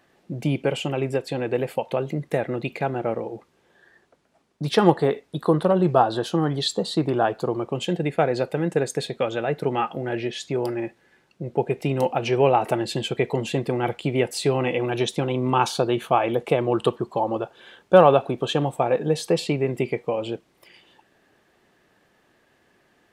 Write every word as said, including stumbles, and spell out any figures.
di personalizzazione delle foto all'interno di Camera Raw. Diciamo che i controlli base sono gli stessi di Lightroom, consente di fare esattamente le stesse cose. Lightroom ha una gestione un pochettino agevolata, nel senso che consente un'archiviazione e una gestione in massa dei file che è molto più comoda, però da qui possiamo fare le stesse identiche cose.